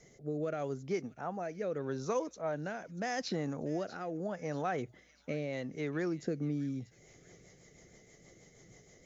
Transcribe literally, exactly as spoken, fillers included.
with what I was getting. I'm like, yo, the results are not matching what I want in life. And it really took me